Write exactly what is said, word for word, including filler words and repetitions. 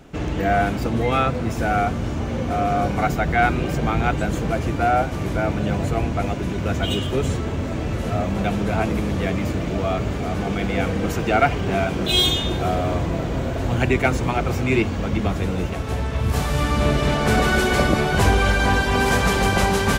dan semua bisa uh, merasakan semangat dan sukacita kita menyongsong tanggal tujuh belas Agustus. Uh, mudah-mudahan ini menjadi sebuah uh, momen yang bersejarah dan uh, menghadirkan semangat tersendiri bagi bangsa Indonesia.